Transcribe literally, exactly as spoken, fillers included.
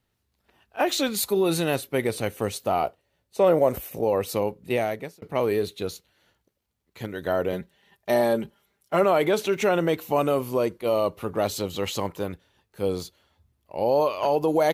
Actually, the school isn't as big as I first thought. It's only one floor, so yeah, I guess it probably is just kindergarten. And I don't know, I guess they're trying to make fun of like uh, progressives or something, because all all the wacky